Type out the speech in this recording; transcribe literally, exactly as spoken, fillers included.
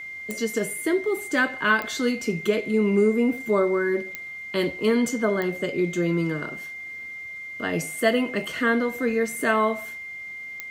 It's just a simple step actually to get you moving forward and into the life that you're dreaming of. By setting a candle for yourself,